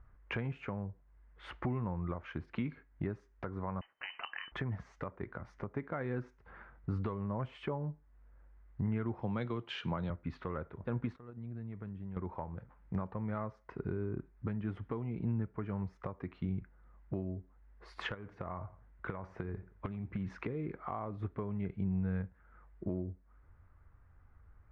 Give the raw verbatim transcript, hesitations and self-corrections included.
częścią wspólną dla wszystkich jest tak zwana statyka. Czym jest statyka? Statyka jest zdolnością nieruchomego trzymania pistoletu. Ten pistolet nigdy nie będzie nieruchomy, natomiast y, będzie zupełnie inny poziom statyki u strzelca klasy olimpijskiej, a zupełnie inny u